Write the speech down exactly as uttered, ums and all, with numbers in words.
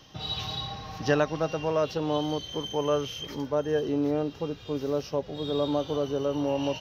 জেলা কোটাতে বলা আছে মোহাম্মদপুর পলাশবাড়িয়া ইউনিয়ন ফরিদপুর জেলার সব উপজেলা, মাগুরা জেলার মোহাম্মদ